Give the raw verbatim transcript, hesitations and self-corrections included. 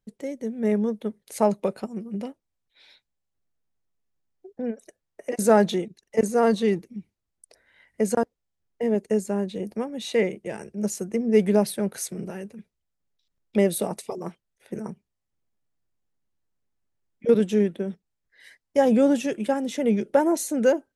Devletteydim, memurdum. Sağlık Bakanlığı'nda. Hı, Eczacıyım. Eczacıydım. Eza evet, eczacıydım ama şey, yani nasıl diyeyim, regülasyon kısmındaydım. Mevzuat falan filan. Yorucuydu. Yani yorucu, yani şöyle, ben aslında